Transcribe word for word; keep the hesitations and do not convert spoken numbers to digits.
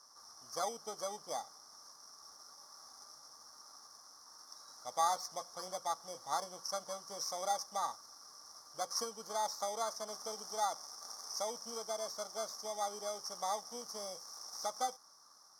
जाऊत जाऊतवा કપાસ મગફળીના પાકને ભારે નુકસાન થયું છે સૌરાષ્ટ્રમાં દક્ષિણ ગુજરાત સૌરાષ્ટ્ર અને ઉત્તર ગુજરાત સૌથી વધારે અસરગ્રસ્ત થવામાં આવી રહ્યું છે માવઠું છે સતત